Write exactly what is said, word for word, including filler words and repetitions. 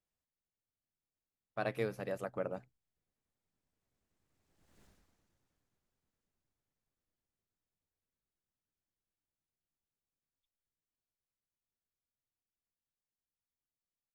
¿Para qué usarías la cuerda?